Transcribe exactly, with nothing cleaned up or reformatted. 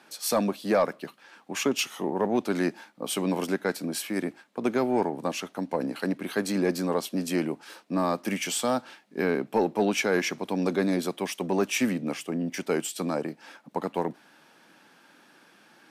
самых ярких, ушедших, работали, особенно в развлекательной сфере, по договору в наших компаниях. Они приходили один раз в неделю на три часа, э, получая еще потом нагоняя за то, что было очевидно, что они не читают сценарий, по которым...